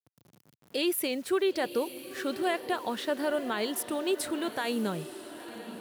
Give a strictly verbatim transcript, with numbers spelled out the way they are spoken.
এই সেঞ্চুরিটা তো শুধু একটা অসাধারণ মাইলস্টোনই ছুঁল তাই নয়।